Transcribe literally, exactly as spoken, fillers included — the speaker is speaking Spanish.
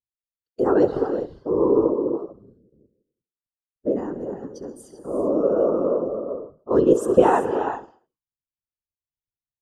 Y a ver, a ver. Espera, me da la chance. Voy a esquiar.